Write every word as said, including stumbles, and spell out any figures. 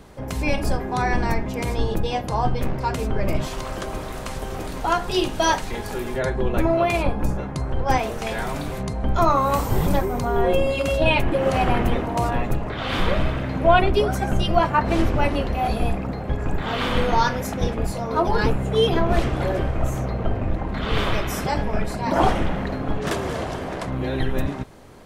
Experience so far on our journey, they have all been talking British. Poppy, but okay, so you gotta go like up, like down. Oh, never mind. You can't do it anymore. Wanted you to see what happens when you get hit. Um, you honestly was so I want to see how it works. You get stuck or stuck. You gotta do anything.